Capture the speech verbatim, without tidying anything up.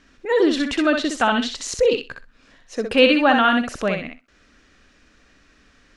The others were too much astonished to speak. So Katie went on explaining.